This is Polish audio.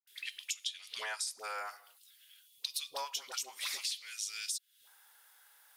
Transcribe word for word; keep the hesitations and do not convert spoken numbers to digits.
i poczucie. Natomiast to, co, to o czym też mówiliśmy z